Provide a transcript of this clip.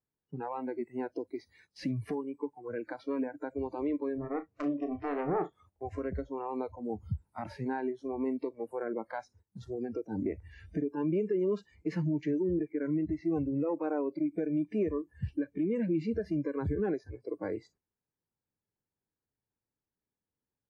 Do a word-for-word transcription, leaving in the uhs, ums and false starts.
una banda que tenía toques sinfónicos, como era el caso de Alerta, como también podemos ver interitanos, como fuera el caso de una banda como Arsenal en su momento, como fuera Albacaz en su momento también. Pero también teníamos esas muchedumbres que realmente se iban de un lado para otro y permitieron las primeras visitas internacionales a nuestro país.